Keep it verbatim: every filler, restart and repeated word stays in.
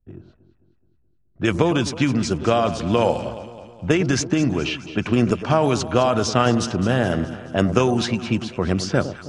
Devoted students of God's law, they distinguish between the powers God assigns to man and those he keeps for himself.